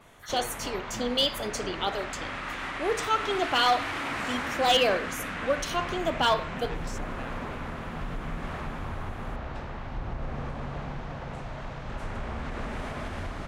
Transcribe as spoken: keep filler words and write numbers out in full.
just to your teammates and to the other team. We're talking about the players. We're talking about the